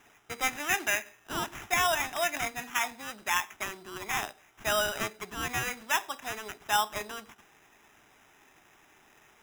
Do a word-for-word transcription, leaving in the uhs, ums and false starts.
Because remember, each cell in an organism has the exact same D N A. So if the D N A is replicating itself, it needs